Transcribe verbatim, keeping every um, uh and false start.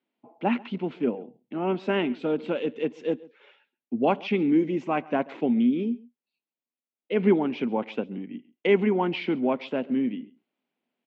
black people feel. You know what I'm saying? So it's a, it, it's it. Watching movies like that, for me, everyone should watch that movie. Everyone should watch that movie.